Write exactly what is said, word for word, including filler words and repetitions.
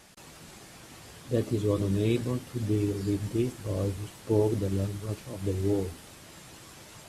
That is one unable to deal with this boy who spoke the language of the wolf.